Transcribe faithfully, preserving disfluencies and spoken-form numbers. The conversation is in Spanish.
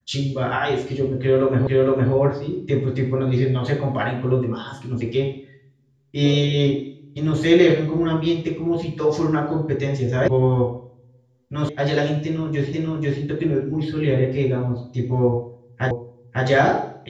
chimba, ay, es que yo me creo lo mejor, creo lo mejor, ¿sí? Tipo, tipo nos dicen, no se comparen con los demás, que no sé qué. Y, y no sé, le dejan como un ambiente como si todo fuera una competencia, ¿sabes? O, no sé, allá la gente no, yo, sí, no, yo siento que no es muy solidaria, que digamos, tipo, allá